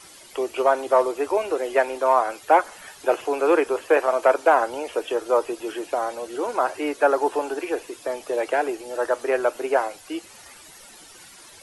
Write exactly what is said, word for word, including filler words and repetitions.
Giovanni Paolo secondo negli anni novanta dal fondatore Don Stefano Tardani, sacerdote diocesano di Roma, e dalla cofondatrice assistente laiale signora Gabriella Briganti,